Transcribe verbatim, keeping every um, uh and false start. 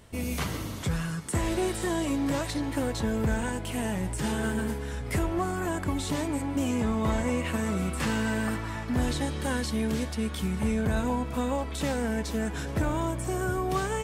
ตราบใดที่เธอยังรักฉันก็จะรักแค่เธอคำว่ารักของฉันนั้นมีเอาไว้ให้เธอเมื่อชะตาชีวิตที่คิดให้เราพบเจอเจอก็เธอไว้